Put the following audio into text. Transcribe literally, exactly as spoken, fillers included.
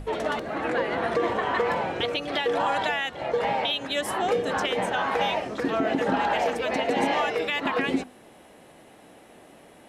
I think that more than being useful to change something or the politicians will change is more to get a country.